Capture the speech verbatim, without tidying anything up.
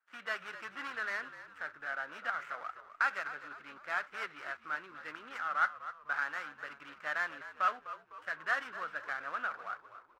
هی داگیرکردنی لەلایەن چاکدارانی داعشەوە ئەگەر بە زووترین کات هێزی ئاسمانی و زەمینی عێراق بەهانای بەرگریکارانی سپا و چەکداری هۆزەکانەوە نەڕوات